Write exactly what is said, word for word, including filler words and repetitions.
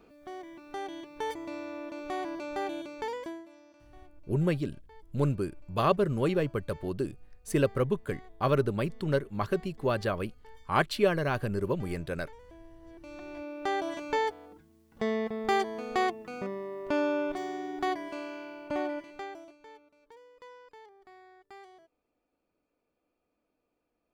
உண்மையில், முன்பு பாபர் நோய்வாய்ப்பட்டபோது, சில பிரபுக்கள் அவரது மைத்துனர் மகதி க்வாஜாவை ஆட்சியாளராக நிறுவ முயன்றனர்.